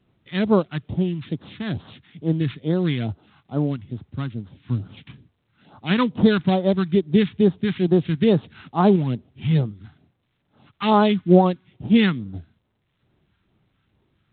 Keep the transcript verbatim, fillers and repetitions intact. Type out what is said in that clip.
ever attain success in this area, I want his presence first. I don't care if I ever get this, this, this, or this, or this. I want him. I want him.